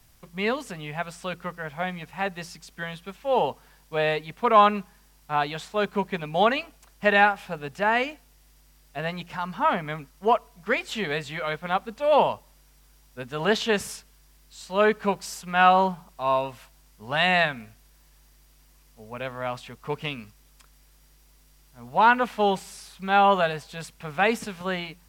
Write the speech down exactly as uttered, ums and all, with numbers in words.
cook meals and you have a slow cooker at home, you've had this experience before where you put on uh, your slow cook in the morning, head out for the day, and then you come home. And what greets you as you open up the door? The delicious slow cooked smell of lamb or whatever else you're cooking. A wonderful smell that is just pervasively